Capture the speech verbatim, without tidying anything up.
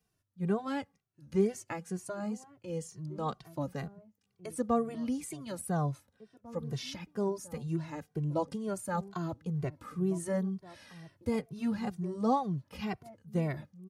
You know what? This exercise is not for them. It's about releasing yourself from the shackles that you have been locking yourself up in that prison that you have long kept there